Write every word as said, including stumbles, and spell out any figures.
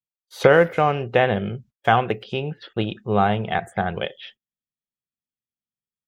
Sir John Denham found the king's fleet lying at Sandwich.